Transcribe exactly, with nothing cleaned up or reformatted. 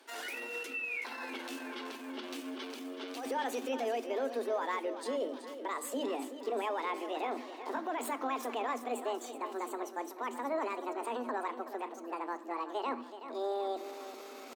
onze horas e trinta e oito minutos no horário de Brasília, que não é o horário de verão. Nós vamos conversar com o Edson Queiroz, presidente da Fundação Municipal de Esportes. Estava dando uma olhada aqui nas mensagens, a gente falou agora há pouco sobre a possibilidade da volta do horário de verão. E...